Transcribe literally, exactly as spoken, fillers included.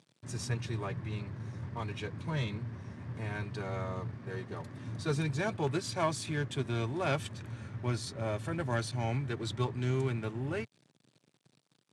It's essentially like being on a jet plane, and uh, there you go. So as an example, this house here to the left was a friend of ours' home that was built new in the late